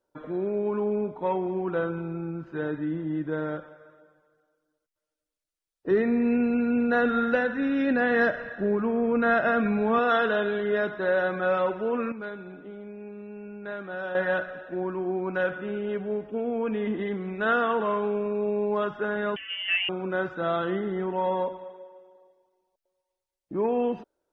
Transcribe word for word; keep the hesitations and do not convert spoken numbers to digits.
قولوا قولا سديدا إن الذين يأكلون أموال اليتامى ظلما إنما يأكلون في بطونهم نارا وسيصلون سعيرا.